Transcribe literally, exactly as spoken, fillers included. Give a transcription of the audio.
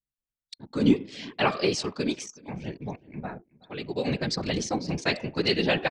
Connu. Alors et sur le comics, bon, j'ai bon, bah, sur Lego, bon, on est quand même sur de la licence, donc c'est vrai qu'on connaît déjà le